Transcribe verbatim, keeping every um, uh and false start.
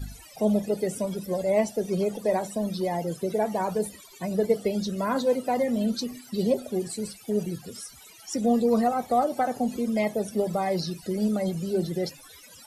como proteção de florestas e recuperação de áreas degradadas, ainda depende majoritariamente de recursos públicos. Segundo o relatório, para cumprir metas globais de clima e biodiversidade,